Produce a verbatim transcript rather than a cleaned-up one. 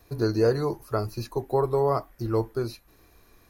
Del diario Francisco Córdoba y López.